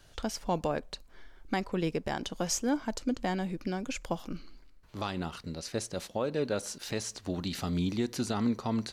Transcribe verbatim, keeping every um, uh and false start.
Stress vorbeugt. Mein Kollege Bernd Rössle hat mit Werner Hübner gesprochen. Weihnachten, das Fest der Freude, das Fest, wo die Familie zusammenkommt.